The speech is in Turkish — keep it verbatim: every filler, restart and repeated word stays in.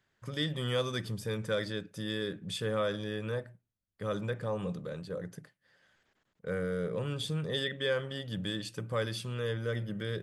değil, dünyada da kimsenin tercih ettiği bir şey haline halinde kalmadı bence artık. Ee, onun için Airbnb gibi, işte paylaşımlı evler gibi